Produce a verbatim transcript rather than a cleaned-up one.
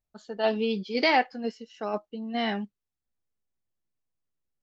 Você deve ir direto nesse shopping, né?